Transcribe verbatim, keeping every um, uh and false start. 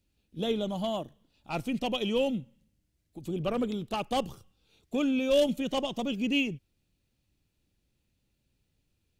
ليل نهار. عارفين طبق اليوم في البرامج اللي بتاع الطبخ، كل يوم في طبق طبيخ جديد.